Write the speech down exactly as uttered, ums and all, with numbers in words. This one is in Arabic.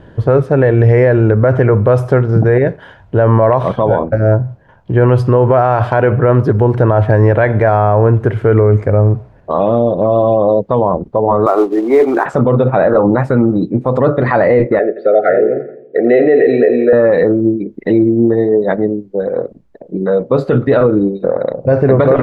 مسلسل اللي هي الباتل اوف باسترز دي، لما اه راح طبعا. آه، جون سنو بقى حارب رمزي بولتن عشان يرجع وينترفيل والكلام ده. اه اه آه، طبعا طبعا. لا دي من احسن برضه الحلقات، او من احسن الفترات في الحلقات يعني بصراحه يعني. ان ان ال ال ال ال ال يعني الباستر دي او باتل اوف الباتل